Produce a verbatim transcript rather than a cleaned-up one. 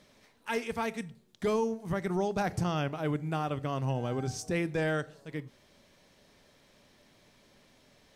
I, if I could go, if I could roll back time, I would not have gone home. I would have stayed there like a